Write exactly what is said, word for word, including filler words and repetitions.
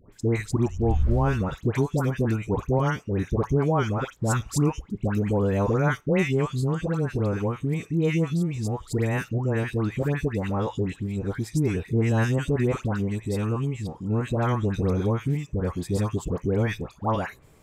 En Grupo Walmart, que justamente lo incorporan el propio Walmart, Sam's Club y también Bodega Aurrerá. Ellos no entran dentro del Buen Fin y ellos mismos crean un evento diferente llamado El Fin Irresistible. El año anterior también hicieron lo mismo, no entraron dentro del Buen Fin, pero hicieron su propio evento. Ahora,